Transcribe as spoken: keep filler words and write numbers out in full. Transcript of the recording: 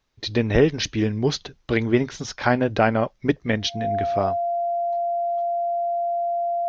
die den Helden spielen musst, bring wenigstens keine deiner Mitmenschen in Gefahr.